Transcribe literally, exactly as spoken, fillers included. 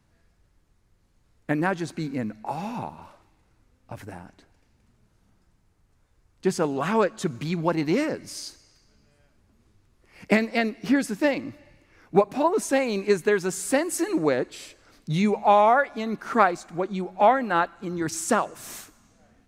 And now just be in awe of that. Just allow it to be what it is. And, and here's the thing. What Paul is saying is there's a sense in which you are in Christ what you are not in yourself.